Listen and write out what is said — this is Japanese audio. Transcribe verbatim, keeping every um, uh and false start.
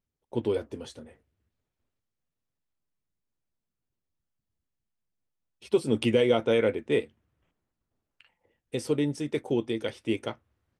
ことをやってましたね。一つの議題が与えられて、えそれについて肯定か否定か